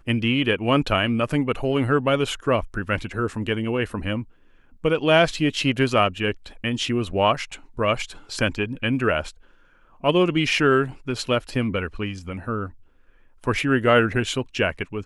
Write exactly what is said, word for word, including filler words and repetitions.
Indeed, at one time, nothing but holding her by the scruff prevented her from getting away from him, but at last he achieved his object, and she was washed, brushed, scented, and dressed, although to be sure this left him better pleased than her, for she regarded her silk jacket with